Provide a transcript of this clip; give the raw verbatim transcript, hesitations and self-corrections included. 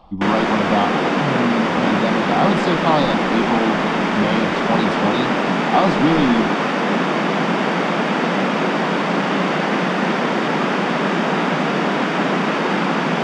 right when about the pandemic. I would say probably like April, May of twenty twenty. I was really